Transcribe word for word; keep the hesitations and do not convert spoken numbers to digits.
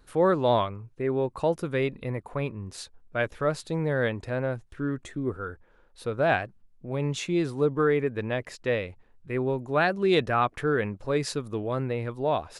Before long, they will cultivate an acquaintance by thrusting their antenna through to her, so that, when she is liberated the next day, they will gladly adopt her in place of the one they have lost.